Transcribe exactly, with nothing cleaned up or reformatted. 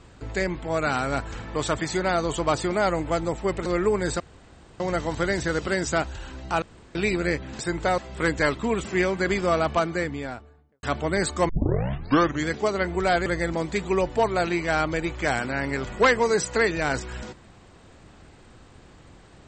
temporada. Los aficionados ovacionaron cuando fue el lunes a una conferencia de prensa al libre sentado frente al Coors Field debido a la pandemia. El japonés con derby de cuadrangulares en el montículo por la Liga Americana en el Juego de Estrellas.